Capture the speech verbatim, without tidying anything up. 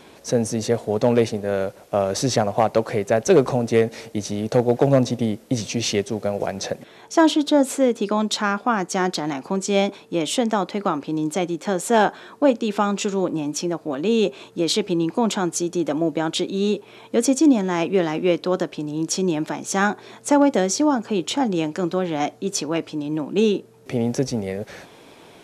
甚至一些活动类型的呃事项的话，都可以在这个空间以及透过共创基地一起去协助跟完成。像是这次提供插画加展览空间，也顺道推广坪林在地特色，为地方注入年轻的活力，也是坪林共创基地的目标之一。尤其近年来越来越多的坪林青年返乡，蔡威德希望可以串联更多人一起为坪林努力。坪林这几年